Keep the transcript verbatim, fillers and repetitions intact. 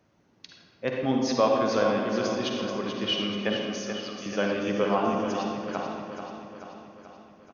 Edmunds war für seine juristischen und politischen Kenntnisse sowie seine liberalen Ansichten bekannt.